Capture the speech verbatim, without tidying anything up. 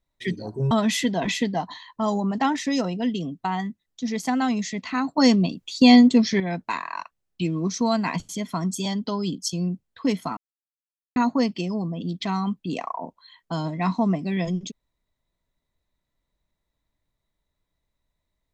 是的，嗯，是的，是的，呃，我们当时有一个领班，就是相当于是他会每天就是把，比如说哪些房间都已经退房，他会给我们一张表，呃，然后每个人就